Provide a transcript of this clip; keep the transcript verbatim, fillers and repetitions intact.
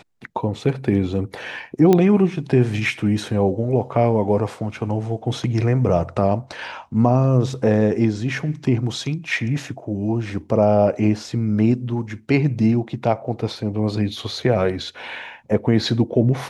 Com certeza. Eu lembro de ter visto isso em algum local, agora a fonte eu não vou conseguir lembrar, tá? Mas é, existe um termo científico hoje para esse medo de perder o que está acontecendo nas redes sociais. É conhecido como